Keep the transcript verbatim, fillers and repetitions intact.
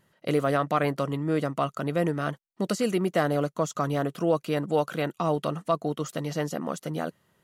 eli vajaan parin tonnin myyjän palkkani venymään, mutta silti mitään ei ole koskaan jäänyt ruokien, vuokrien, auton, vakuutusten ja sen semmoisten jälkeen.